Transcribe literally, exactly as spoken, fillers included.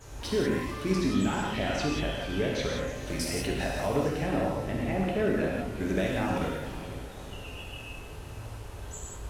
Security, please do not pass your pet through X-ray. Please take your pet out of the kennel and hand carry them through the magnometer.